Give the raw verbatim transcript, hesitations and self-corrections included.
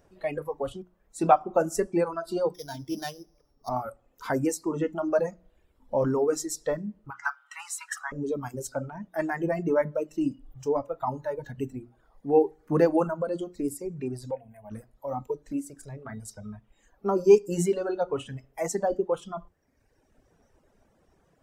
Kind of a question, सिर्फ आपको concept clear होना चाहिए। Okay, ninety nine highest two digit number है और लोवेस्ट इज टेन, मतलब थ्री सिक्स नाइन मुझे माइनस करना है, and ninety nine divide by three जो आपका काउंट आएगा थर्टी थ्री, वो पूरे वो नंबर है जो थ्री से डिविजिबल होने वाले हैं और आपको थ्री सिक्स नाइन माइनस करना है। नाउ ये इजी लेवल का क्वेश्चन है, ऐसे टाइप के क्वेश्चन आप